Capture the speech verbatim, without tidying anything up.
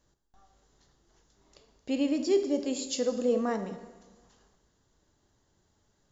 переведи две тысячи рублей маме